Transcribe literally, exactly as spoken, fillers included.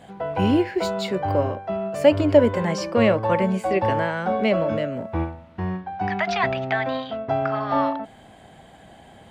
ビーフシチューか。最近食べてないし、今夜はこれにするかな。メモメモ。形は適当に。